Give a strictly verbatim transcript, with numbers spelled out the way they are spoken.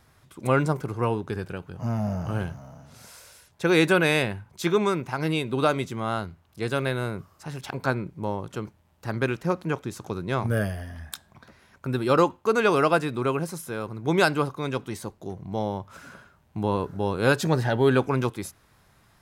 원 상태로 돌아오게 되더라고요. 음. 네. 제가 예전에 지금은 당연히 노담이지만 예전에는 사실 잠깐 뭐 좀 담배를 태웠던 적도 있었거든요. 네. 근데 여러 끊으려고 여러 가지 노력을 했었어요. 근데 몸이 안 좋아서 끊은 적도 있었고 뭐 뭐 뭐 여자친구한테 잘 보이려고 끊은 적도 있,